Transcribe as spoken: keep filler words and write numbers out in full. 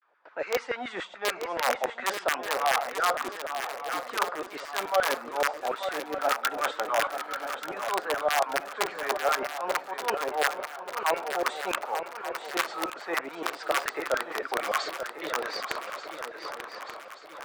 平成にじゅうななねん度の決算では約いちおくせんまんえんの収入がありましたが、入島税は目的税であり、そのほとんどを観光振興、施設整備に使わせていただいております。以上です。